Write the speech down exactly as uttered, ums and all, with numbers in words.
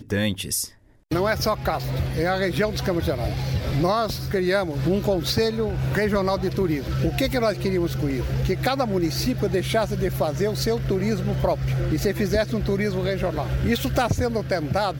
habitantes. Não é só Castro, é a região dos Campos Gerais. Nós criamos um Conselho Regional de Turismo. O que, que nós queríamos com isso? Que cada município deixasse de fazer o seu turismo próprio e se fizesse um turismo regional. Isso está sendo tentado